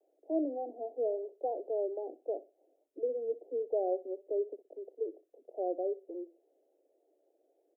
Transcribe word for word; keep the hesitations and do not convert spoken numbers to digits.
Turning on her heel, the stout girl marched off, leaving the two girls in a state of complete perturbation.